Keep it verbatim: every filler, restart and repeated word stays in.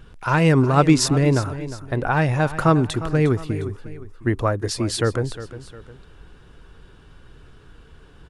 "I am Labismena, and I have come to play with you," replied the sea serpent.